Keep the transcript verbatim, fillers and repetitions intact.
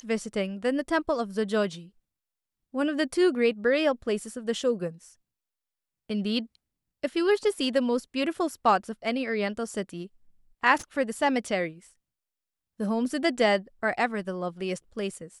visiting than the temple of Zojoji, one of the two great burial places of the shoguns. Indeed, if you wish to see the most beautiful spots of any Oriental city, ask for the cemeteries. The homes of the dead are ever the loveliest places.